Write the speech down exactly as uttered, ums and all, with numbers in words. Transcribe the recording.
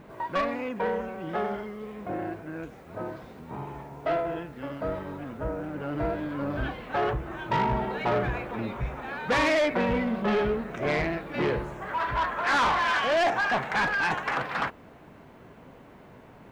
Baby, you baby, you can't kiss. Ow!